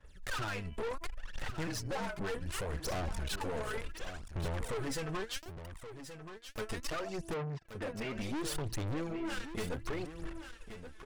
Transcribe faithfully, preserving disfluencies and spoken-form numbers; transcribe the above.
kind book. It is not written for its author's glory, nor for his enrichment, nor for his enrichment, but to tell you things that may be useful to you in the brief, in the